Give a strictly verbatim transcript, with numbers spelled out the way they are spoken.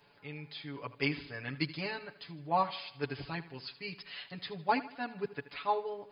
into a basin and began to wash the disciples' feet and to wipe them with the towel